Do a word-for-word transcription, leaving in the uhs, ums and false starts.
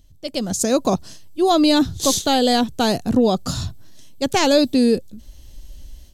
tekemässä joko juomia, koktaileja tai ruokaa. Ja tää löytyy